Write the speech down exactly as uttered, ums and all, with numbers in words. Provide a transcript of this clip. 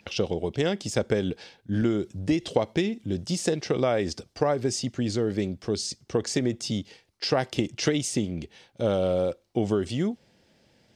chercheurs européens qui s'appelle le D trois P, le Decentralized Privacy Preserving Pro- Proximity Track- Tracing euh, Overview.